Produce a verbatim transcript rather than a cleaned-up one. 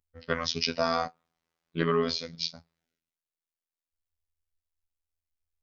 per una società libero professionista.